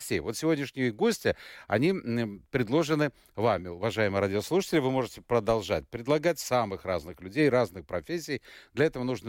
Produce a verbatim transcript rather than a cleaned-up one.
Вот сегодняшние гости, они предложены вами, уважаемые радиослушатели. Вы можете продолжать предлагать самых разных людей, разных профессий. Для этого нужно